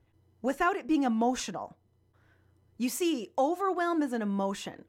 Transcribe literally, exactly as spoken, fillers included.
without it being emotional. You see, overwhelm is an emotion.